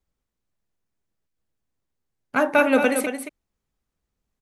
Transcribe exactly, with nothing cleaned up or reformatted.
Ay, Pablo, parece